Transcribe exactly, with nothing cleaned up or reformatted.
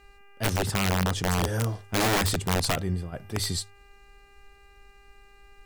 every time I'm watching it. Yeah. And he messaged me on Saturday and he's like, this is